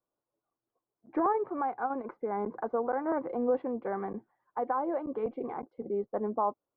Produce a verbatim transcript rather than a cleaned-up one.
Drawing from my own experience as a learner of English and German, I value engaging activities that involve